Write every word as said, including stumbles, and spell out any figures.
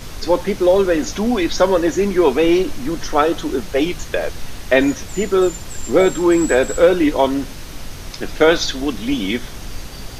It's what people always do. If someone is in your way, you try to evade that. And people were doing that early on. The first who would leave